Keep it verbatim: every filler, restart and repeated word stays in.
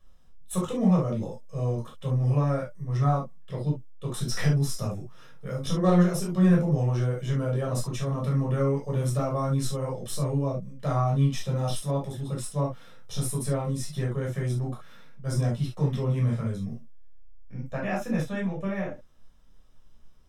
Co k tomuhle vedlo? K tomuhle možná trochu toxickému stavu. Já předpokládám, že asi úplně nepomohlo, že, že média naskočila na ten model odevzdávání svého obsahu a tahání čtenářstva a posluchačstva přes sociální sítě, jako je Facebook, bez nějakých kontrolních mechanismů. Tady asi nestojím úplně